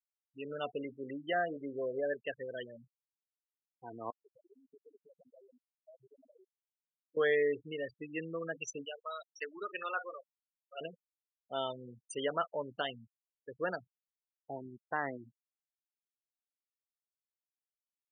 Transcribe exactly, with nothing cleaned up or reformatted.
viendo una peliculilla y digo, voy a ver qué hace Brian. Ah, no. Pues mira, estoy viendo una que se llama, seguro que no la conozco, ¿vale? Um, se llama On Time. ¿Te suena? On Time.